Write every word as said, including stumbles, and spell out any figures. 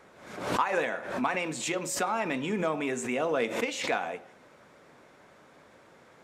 Hi there, my name's Jim Syme and you know me as the L A Fish Guy.